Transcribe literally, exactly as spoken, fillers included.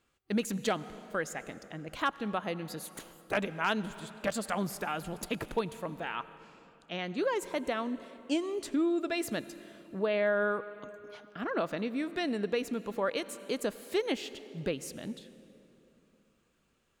It makes him jump for a second, and the captain behind him says, "Steady, man, just get us downstairs, we'll take point from there." And you guys head down into the basement, where, I don't know if any of you have been in the basement before. It's, it's a finished basement.